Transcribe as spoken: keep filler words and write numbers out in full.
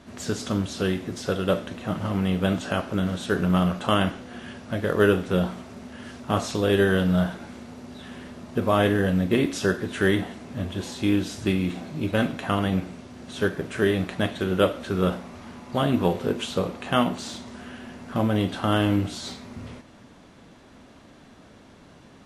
system so you could set it up to count how many events happen in a certain amount of time. I got rid of the oscillator and the divider and the gate circuitry and just used the event counting circuitry and connected it up to the line voltage, so it counts how many times